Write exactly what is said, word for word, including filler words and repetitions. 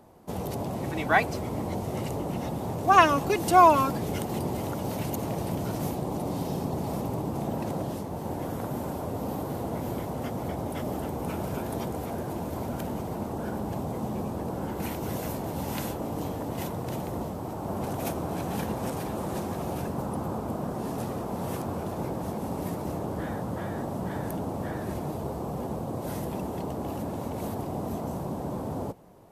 Have any right? Wow, good dog.